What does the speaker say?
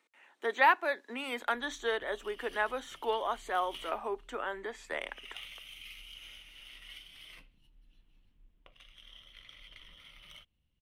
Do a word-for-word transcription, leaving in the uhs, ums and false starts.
The Japanese understood as we could never school ourselves or hope to understand.